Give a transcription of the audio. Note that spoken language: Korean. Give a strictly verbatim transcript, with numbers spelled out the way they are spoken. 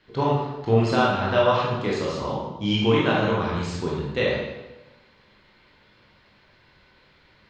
보통 동사 나다와 함께 써서 이골이 나다로 많이 쓰고 있는데